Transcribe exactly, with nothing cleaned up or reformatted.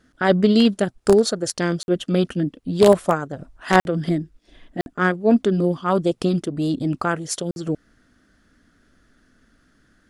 I believe that those are the stamps which Maitland, your father, had on him, and I want to know how they came to be in Carrie Stone's room.